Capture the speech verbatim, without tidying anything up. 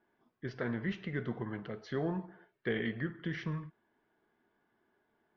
ist eine wichtige Dokumentation der ägyptischen